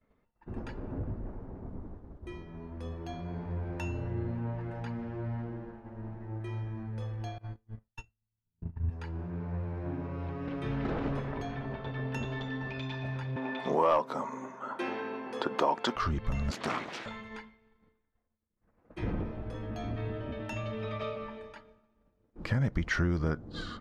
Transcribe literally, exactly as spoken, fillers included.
Welcome to Doctor Creepin's Dungeon. Can it be true that